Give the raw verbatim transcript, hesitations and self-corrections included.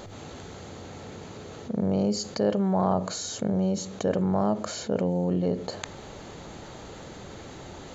мистер макс мистер макс рулит